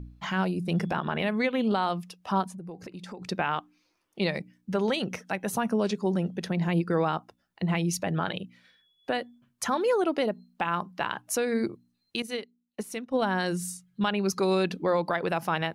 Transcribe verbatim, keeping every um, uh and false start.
how you think about money. And I really loved parts of the book that you talked about, you know, the link, like the psychological link between how you grew up and how you spend money. But tell me a little bit about that. So is it as simple as money was good, we're all great with our finance,